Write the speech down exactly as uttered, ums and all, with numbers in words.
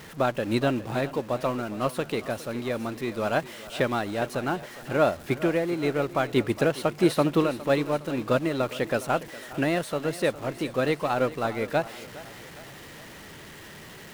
बाट निधन भएको बताउन नसकेका संघीय मन्त्रीद्वारा क्षमा याचना र भिक्टोरियाली लिबरल पार्टीभित्र शक्ति सन्तुलन परिवर्तन गर्ने लक्ष्यका साथ नयाँ सदस्य भर्ती गरेको आरोप लागेका